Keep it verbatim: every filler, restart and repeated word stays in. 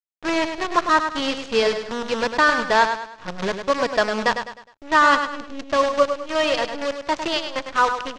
ꯄ꯭ꯔꯦꯁꯅ ꯃꯍꯥꯛꯀꯤ ꯁꯦꯜ ꯊꯨꯝꯒꯤ ꯃꯇꯥꯡꯗ ꯍꯪꯂꯛꯄ ꯃꯇꯝꯗ ꯔꯥꯖꯅꯤꯇꯤ ꯇꯧꯕ ꯃꯤꯑꯣꯏ ꯑꯗꯨ ꯇꯁꯦꯡꯅ ꯁꯥꯎꯈꯤ꯫